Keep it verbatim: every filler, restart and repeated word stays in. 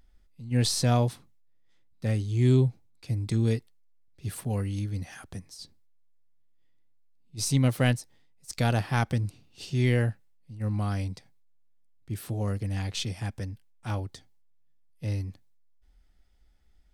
in yourself that you can do it before it even happens. You see, my friends, it's got to happen here in your mind before it can actually happen out in